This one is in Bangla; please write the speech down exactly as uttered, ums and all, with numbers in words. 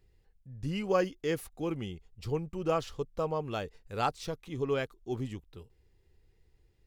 ডিওয়াইএফ কর্মী ঝন্টু দাস হত্যা মামলায় রাজসাক্ষী হলো এক অভিযুক্ত